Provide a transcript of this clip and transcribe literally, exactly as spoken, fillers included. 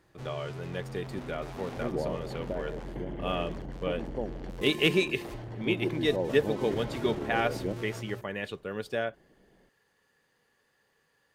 dollars, and then next day two thousand, four thousand, so on and so forth. Um, but it, it, I mean, it can get difficult once you go past basically your financial thermostat.